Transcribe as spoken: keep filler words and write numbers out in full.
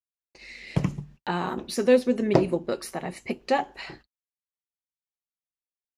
Um, so those were the medieval books that I've picked up.